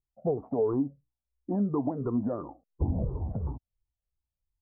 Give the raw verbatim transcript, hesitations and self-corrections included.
Full story in the Wyndham Journal.